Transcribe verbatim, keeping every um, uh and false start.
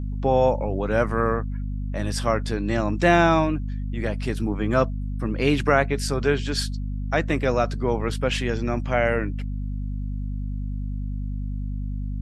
football or whatever, and it's hard to nail them down. You got kids moving up from age brackets, so there's just, I think, a lot to go over, especially as an umpire and